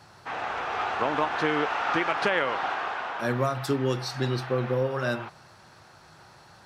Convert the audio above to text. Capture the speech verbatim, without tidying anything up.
Rolled up to Di Matteo. I run towards Middlesbrough goal and